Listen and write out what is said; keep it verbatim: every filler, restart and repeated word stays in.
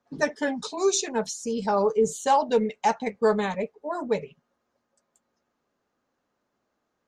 The conclusion of Siho is seldom epigrammatic or witty.